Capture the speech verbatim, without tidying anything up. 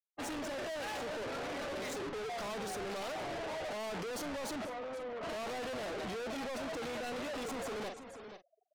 Scenes అయితే కాదు cinema. దేశం కోసం పోరాడిన యోధుల కోసం తెలియడానికి తీసిన సినిమా.